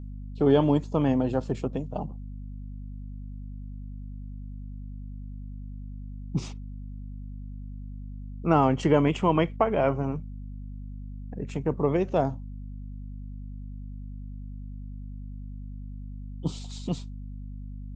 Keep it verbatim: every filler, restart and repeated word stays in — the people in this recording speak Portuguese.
Que eu ia muito também, mas já fechou tem tempo. Não, antigamente mamãe que pagava, né? Aí tinha que aproveitar.